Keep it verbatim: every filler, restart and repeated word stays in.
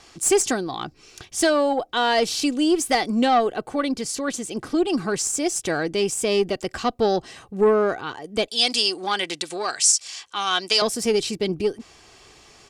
sister-in-law. So uh, she leaves that note. According to sources, including her sister, they say that the couple were, uh, that Andy wanted a divorce. Um, they also say that she's been... Be-